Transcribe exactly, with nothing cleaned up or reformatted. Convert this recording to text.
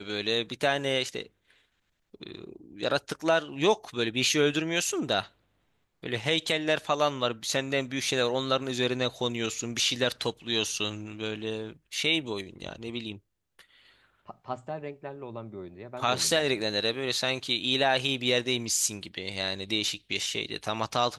Böyle bir tane işte e, yaratıklar yok, böyle bir şey öldürmüyorsun da böyle heykeller falan var, senden büyük şeyler var, onların üzerine konuyorsun, bir şeyler topluyorsun, böyle şey bir oyun ya, ne bileyim. Pa- pastel renklerle olan bir oyundu ya. Ben de Pastel oynadım. renklenlere böyle sanki ilahi bir yerdeymişsin gibi, yani değişik bir şeydi. Tam hata